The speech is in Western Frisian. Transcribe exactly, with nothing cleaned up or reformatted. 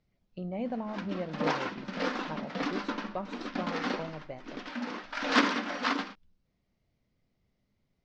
Yn Nederlân hie er in buorlju, mar op de Dútske kostskôle gong it better.